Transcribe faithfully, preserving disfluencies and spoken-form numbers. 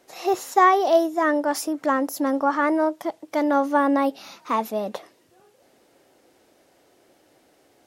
Hithau ei ddangos i blant mewn gwahanol ganolfannau hefyd.